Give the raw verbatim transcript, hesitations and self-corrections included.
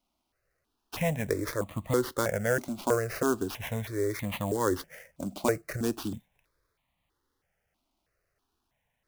Candidates are proposed by American Foreign Service Association's Awards and Plate Committee.